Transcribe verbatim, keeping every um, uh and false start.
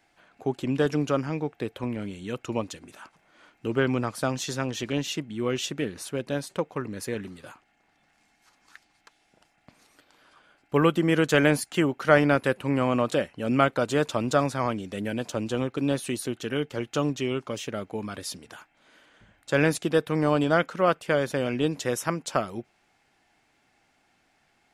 고 김대중 전 한국 대통령에 이어 두 번째입니다. 노벨문학상 시상식은 십이월 십일 스웨덴 스톡홀름에서 열립니다. 볼로디미르 젤렌스키 우크라이나 대통령은 어제 연말까지의 전장 상황이 내년에 전쟁을 끝낼 수 있을지를 결정지을 것이라고 말했습니다. 젤렌스키 대통령은 이날 크로아티아에서 열린 제삼 차